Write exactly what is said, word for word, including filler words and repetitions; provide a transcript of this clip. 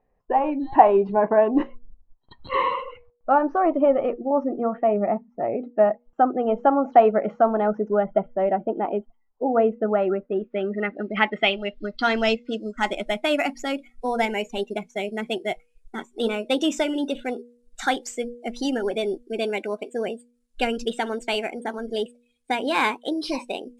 Same page, my friend. Well, I'm sorry to hear that it wasn't your favourite episode, but something is someone's favourite is someone else's worst episode. I think that is always the way with these things, and I've had the same with, with Time Wave. People have had it as their favourite episode or their most hated episode, and I think that that's, you know, they do so many different types of, of humour within within Red Dwarf. It's always going to be someone's favourite and someone's least. So yeah, interesting.